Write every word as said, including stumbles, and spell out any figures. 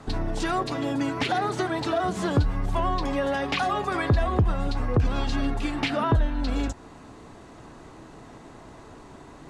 You're pulling me closer and closer, phone ringing like over and over, 'cause you keep calling me.